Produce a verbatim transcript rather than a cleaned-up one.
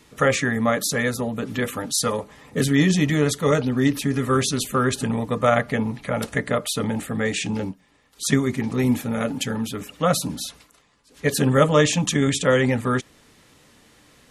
pressure, you might say, is a little bit different. So as we usually do, let's go ahead and read through the verses first, and we'll go back and kind of pick up some information and see what we can glean from that in terms of lessons. It's in Revelation two, starting in verse